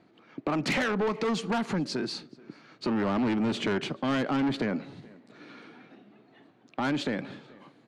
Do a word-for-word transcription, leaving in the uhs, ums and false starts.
But I'm terrible at those references. Some of you are, I'm leaving this church. All right, I understand. I understand.